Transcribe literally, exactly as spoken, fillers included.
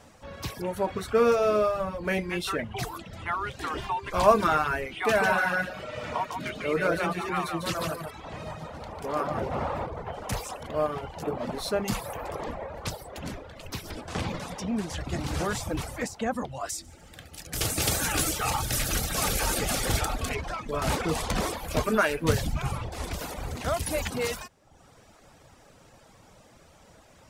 Gua fokus ke main mission. Oh my god. Ya udah sini sini sini mana. Wah. Wah, udah nggak bisa nih. Demons are getting worse than Fisk ever was. Wah, tuh. Gak kena ya gue. Okay, kids.